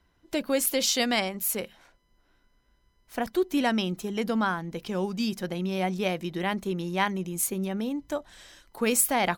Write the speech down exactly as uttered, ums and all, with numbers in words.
Tutte queste scemenze. Fra tutti i lamenti e le domande che ho udito dai miei allievi durante i miei anni di insegnamento, questa era